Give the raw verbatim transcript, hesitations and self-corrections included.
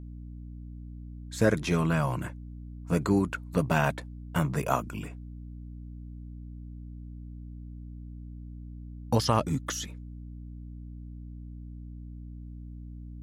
Sergio Leone, The Good, the Bad and the Ugly. Osa yksi.